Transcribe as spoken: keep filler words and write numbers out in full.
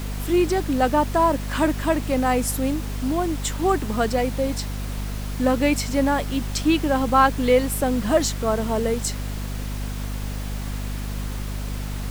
फ्रिजक लगातार खड़खड़ केनाइ सुनि मोन छोट भऽ जाइत अछि। लगैछ जेना ई ठीक रहबाक लेल संघर्ष कऽ रहल अछि।